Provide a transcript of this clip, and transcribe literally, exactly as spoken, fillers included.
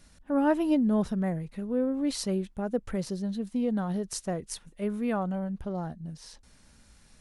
Arriving in North America, we were received by the President of the United States with every honour and politeness.